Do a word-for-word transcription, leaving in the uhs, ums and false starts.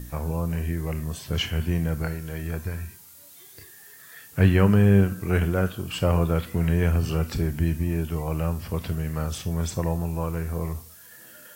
اخوانه والمستشهدین بین یدیه. ایام رحلت و شهادتگونه حضرت بیبی دو عالم فاطمه معصومه سلام الله علیها رو